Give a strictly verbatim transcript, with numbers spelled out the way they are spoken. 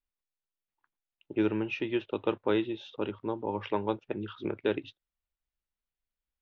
Егерменче йөз татар поэзиясе тарихына багышланган фәнни хезмәтләр истә.